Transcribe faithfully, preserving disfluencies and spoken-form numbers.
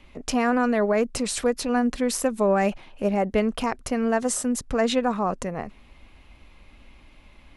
town on their way to Switzerland through Savoy, it had been Captain Levison's pleasure to halt in it.